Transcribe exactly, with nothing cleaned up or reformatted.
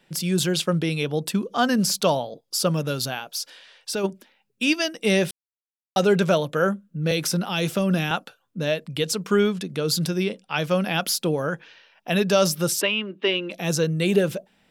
users from being able to uninstall some of those apps. So even if other developer makes an iPhone app that gets approved, it goes into the iPhone App Store, and it does the same thing as a native